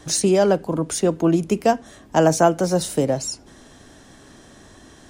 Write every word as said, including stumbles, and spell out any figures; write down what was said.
denuncia la corrupció política a les altes esferes.